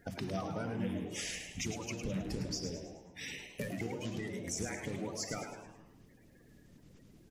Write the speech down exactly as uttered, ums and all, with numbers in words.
after Alabama knew Georgia played Tennessee. And Georgia did exactly what Scott